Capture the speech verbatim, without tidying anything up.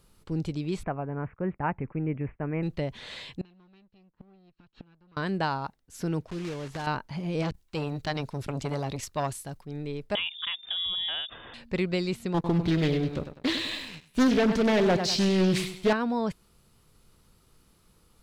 punti di vista vadano ascoltati, e quindi giustamente nel momento in cui faccio una domanda sono curiosa e attenta nei confronti della risposta, quindi per, per il bellissimo complimento. Silvia Antonella, ci stiamo